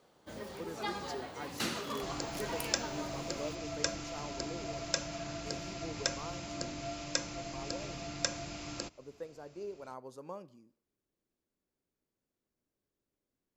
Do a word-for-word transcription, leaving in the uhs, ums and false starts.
For this reason, I say to you, Timothy, who is my beloved and faithful child of the Lord, and he will remind you of my ways, of the things I did when I was among you.